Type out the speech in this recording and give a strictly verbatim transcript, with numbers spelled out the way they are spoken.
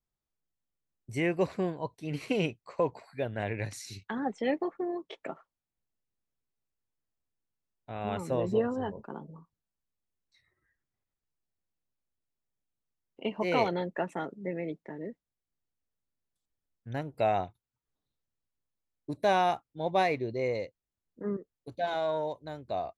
じゅうごふんおきに広告が鳴るらしい。ああ、じゅうごふんおきか。ああ、まあ、そう無料やそうそからな。え、う。他はで、なんかさ、デメリットある？なんか、歌、モバイルでうん。歌をなんか